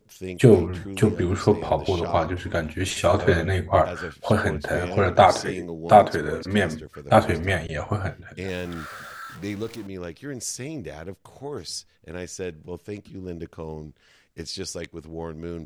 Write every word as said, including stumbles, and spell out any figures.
就就比如说跑步的话，就是感觉小腿的那一块会很疼，或者大腿大腿的面大腿面也会很疼。They look at me like, you're insane, Dad. Of course. And I said, well, thank you, Linda Cohn. It's just like with Warren Moon.